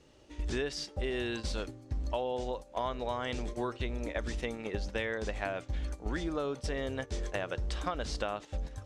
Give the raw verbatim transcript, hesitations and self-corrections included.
This is uh, all online working. Everything is there. They have reloads in. They have a ton of stuff.